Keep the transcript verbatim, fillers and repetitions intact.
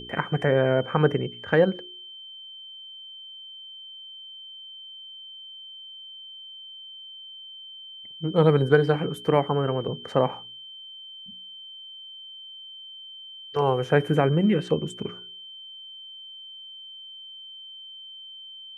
احمد آه، محمد هنيدي، تخيل. انا بالنسبه لي صراحه الاسطوره محمد رمضان بصراحه. اه مش عايز تزعل مني، بس هو الاسطوره.